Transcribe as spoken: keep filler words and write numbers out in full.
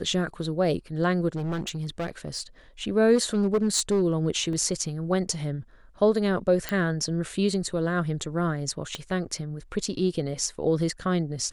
that Jacques was awake and languidly munching his breakfast, she rose from the wooden stool on which she was sitting and went to him, holding out both hands and refusing to allow him to rise, while she thanked him with pretty eagerness for all his kindness